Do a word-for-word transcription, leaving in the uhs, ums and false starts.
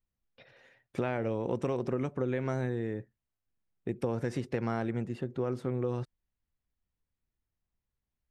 Claro, otro, otro de los problemas de, de todo este sistema alimenticio actual son los